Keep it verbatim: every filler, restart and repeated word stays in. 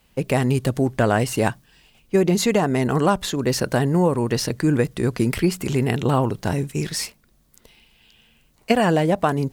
eikä niitä buddhalaisia, joiden sydämeen on lapsuudessa tai nuoruudessa kylvetty jokin kristillinen laulu tai virsi. Eräällä Japanin